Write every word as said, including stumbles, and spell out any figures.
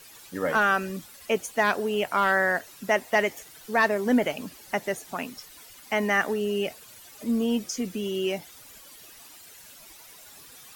You're right. Um, it's that we are, that, that it's rather limiting at this point, and that we need to be